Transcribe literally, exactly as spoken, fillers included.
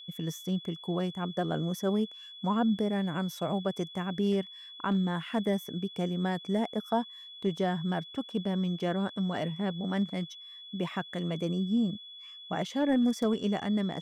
فلسطين في الكويت عبد الله الموسوي، معبراً عن صعوبة التعبير عما حدث بكلمات لائقة تجاه ما ارتكب من جرائم وإرهاب ممنهج بحق المدنيين. وأشار الموسوي إلى أن ما